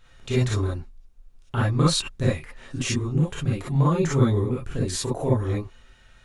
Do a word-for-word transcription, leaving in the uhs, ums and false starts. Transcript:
Gentlemen, I must beg that you will not make my drawing-room a place for quarrelling.